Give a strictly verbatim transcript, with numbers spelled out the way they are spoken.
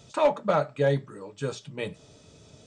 Let's talk about Gabriel just a minute.